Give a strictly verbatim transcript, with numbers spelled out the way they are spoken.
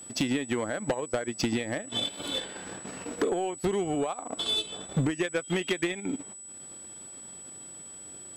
चीज़ें जो हैं, बहुत सारी चीज़ें हैं। तो वो शुरू हुआ विजयदशमी के दिन।